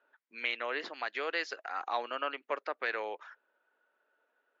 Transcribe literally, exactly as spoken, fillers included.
menores o mayores, a, a uno no le importa, pero